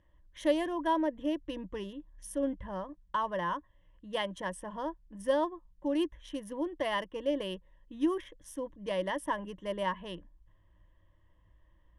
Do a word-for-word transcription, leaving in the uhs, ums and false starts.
क्षयरोगामध्ये पिंपळी, सुंठ, आवळा यांच्यासह जव, कुळीथ शिजवून तयार केलेले यूष सूप द्यायला सांगितलेले आहे.